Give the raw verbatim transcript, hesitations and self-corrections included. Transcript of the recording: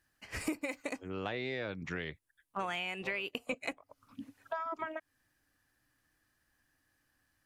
Landry. Landry.